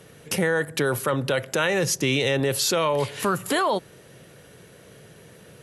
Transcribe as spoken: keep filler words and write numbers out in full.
character from Duck Dynasty? And if so, for Phil,